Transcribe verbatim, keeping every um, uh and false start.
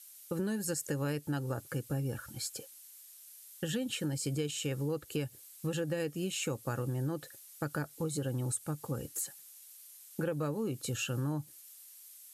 вновь застывает на гладкой поверхности. Женщина, сидящая в лодке, выжидает еще пару минут, пока озеро не успокоится. Гробовую тишину